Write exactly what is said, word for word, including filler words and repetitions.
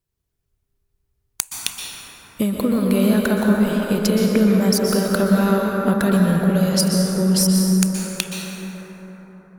Enkulungo ey'akakobe eteereddwa mu maaso g'akabaawo akali mu nkula ya sumbuusa.